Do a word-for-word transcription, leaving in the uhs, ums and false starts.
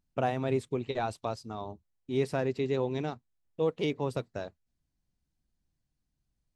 Primary school के आसपास ना हो, ये सारी चीजें होंगी ना तो ठीक हो सकता है।